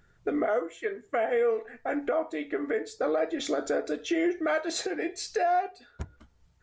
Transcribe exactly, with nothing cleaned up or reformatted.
The motion failed, and Doughty convinced the legislature to choose Madison instead.